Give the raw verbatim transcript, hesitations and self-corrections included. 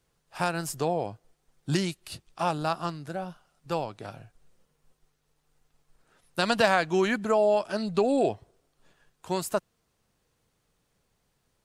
Herrens dag lik alla andra dagar. Nej, men det här går ju bra ändå. Konstatera